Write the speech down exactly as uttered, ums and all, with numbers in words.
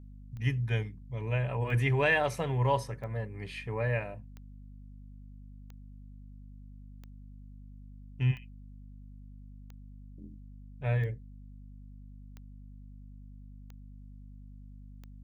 جدا والله، هو دي هواية أصلا، وراثة كمان مش هواية. مم. أيوه.